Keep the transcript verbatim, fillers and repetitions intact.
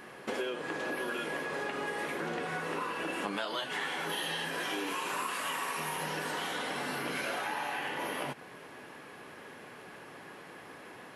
I'm Melon.